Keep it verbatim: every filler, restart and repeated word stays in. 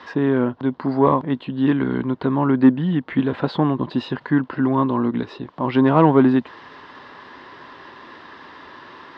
c'est euh, de pouvoir étudier le, notamment le débit et puis la façon dont il circule plus loin dans le glacier. En général, on va les étudier